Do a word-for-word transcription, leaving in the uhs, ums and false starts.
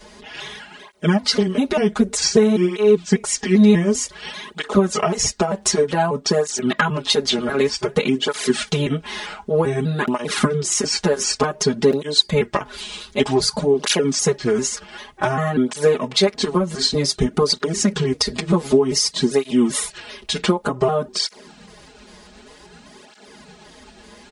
And actually, maybe I could say sixteen years, because I started out as an amateur journalist at the age of fifteen when my friend's sister started a newspaper. It was called Trendsetters, and the objective of this newspaper was basically to give a voice to the youth, to talk about